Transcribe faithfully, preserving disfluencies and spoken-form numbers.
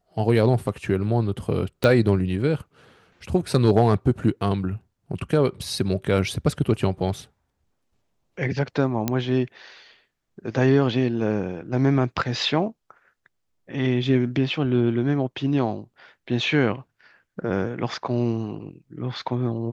en regardant factuellement notre taille dans l'univers, je trouve que ça nous rend un peu plus humbles. En tout cas, c'est mon cas. Je sais pas ce que toi tu en penses. Exactement. Moi, j'ai d'ailleurs j'ai le- la même impression et j'ai bien sûr le, le même opinion. Bien sûr, euh, lorsqu'on lorsqu'on